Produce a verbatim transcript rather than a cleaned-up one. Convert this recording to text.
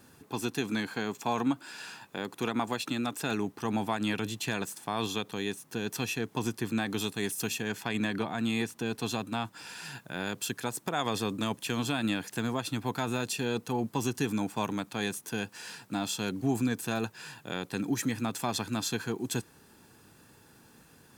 pozytywnych form, która ma właśnie na celu promowanie rodzicielstwa, że to jest coś pozytywnego, że to jest coś fajnego, a nie jest to żadna e, przykra sprawa, żadne obciążenie. Chcemy właśnie pokazać tą pozytywną formę. To jest nasz główny cel, e, ten uśmiech na twarzach naszych uczestników.